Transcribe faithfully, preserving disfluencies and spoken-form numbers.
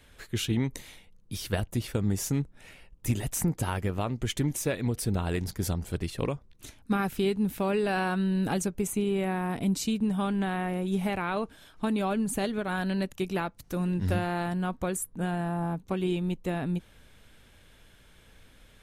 geschrieben, ich werde dich vermissen. Die letzten Tage waren bestimmt sehr emotional insgesamt für dich, oder? Ma, auf jeden Fall. Ähm, also bis ich äh, entschieden habe, äh, ich heraus, habe ich allem selber auch noch nicht geglaubt. Und mhm. äh, noch bald, äh, bald mit, äh, mit